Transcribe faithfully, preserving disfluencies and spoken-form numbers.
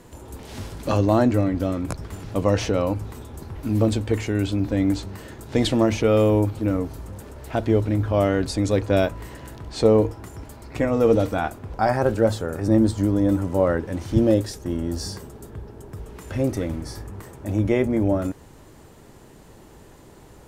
a line drawing done of our show, and a bunch of pictures and things, things from our show, you know, happy opening cards, things like that. So can't really live without that. I had a dresser. His name is Julian Havard, and he makes these paintings, and he gave me one.